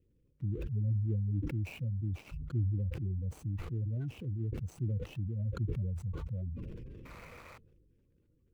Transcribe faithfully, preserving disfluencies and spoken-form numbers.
legjelentősebb és közvetlenül veszélyforrás, ezért a szövetség elkötelezett.